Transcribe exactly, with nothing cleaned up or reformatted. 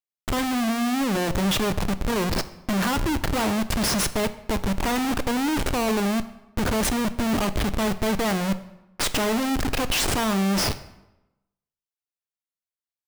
Following new events were proposed, and Harvey tried to suspect that the plan had only fallen because he had been occupied by them, striving to catch sounds.